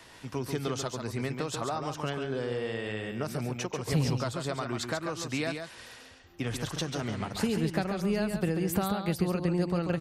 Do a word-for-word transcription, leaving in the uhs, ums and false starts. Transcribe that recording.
produciendo los acontecimientos. Hablábamos con él eh, no hace mucho, conocíamos sí. su caso, se llama Luis Carlos Díaz y nos está escuchando también Marta. Sí, Luis Carlos Díaz, periodista que estuvo retenido por el